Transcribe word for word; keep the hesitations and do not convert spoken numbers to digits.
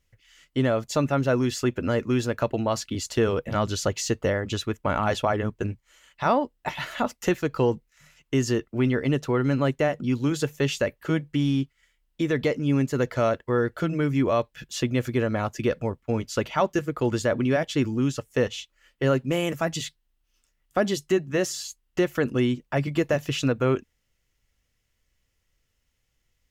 You know, sometimes I lose sleep at night, losing a couple muskies too, and I'll just like sit there just with my eyes wide open. How how difficult is it when you're in a tournament like that? You lose a fish that could be either getting you into the cut or could move you up significant amount to get more points. Like, how difficult is that when you actually lose a fish? You're like, man, if I just if I just did this differently, I could get that fish in the boat.